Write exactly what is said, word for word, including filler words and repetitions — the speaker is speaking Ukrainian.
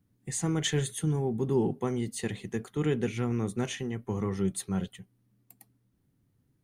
І саме через цю новобудову пам'ятці архітектури державного значення погрожують смертю.